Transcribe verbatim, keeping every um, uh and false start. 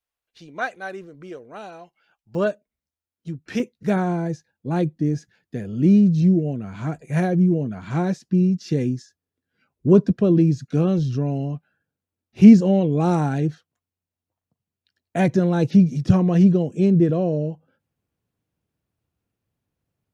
He might not even be around, but you pick guys like this that lead you on a high, have you on a high-speed chase with the police, guns drawn. He's on live, acting like he, he talking about he gonna end it all.